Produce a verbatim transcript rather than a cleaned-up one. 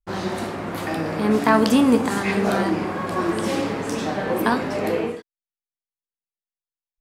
يعني متعودين نتعامل معاه. صح؟